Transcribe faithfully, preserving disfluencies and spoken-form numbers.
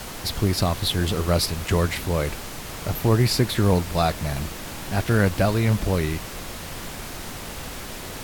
as police officers arrested George Floyd, a forty-six-year-old black man, after a deli employee